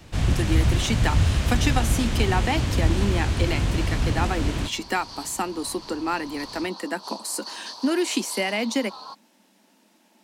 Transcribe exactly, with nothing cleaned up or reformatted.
di elettricità faceva sì che la vecchia linea elettrica che dava elettricità passando sotto il mare direttamente da Kos non riuscisse a reggere